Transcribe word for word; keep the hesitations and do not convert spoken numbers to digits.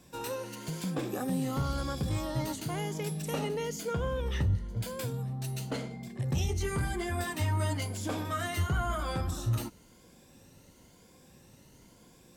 You got me all in my feelings, why is it taking this long? I need you running, running, running to my